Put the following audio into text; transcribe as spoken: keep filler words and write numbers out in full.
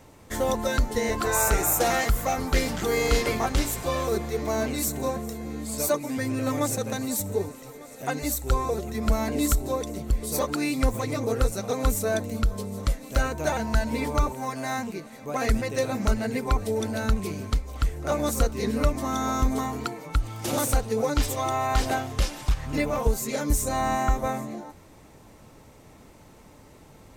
C'est ça, femme big green. Maniscote, maniscote. Sakumengula masataniscote. Aniscote, maniscote. Sakuinyo fanyangoloza kangosati. Tata na niwa bonange. Baimetela mana niwa bonange. Kangosati lo mama. Masati wanswala. Niwa osi ya misaba.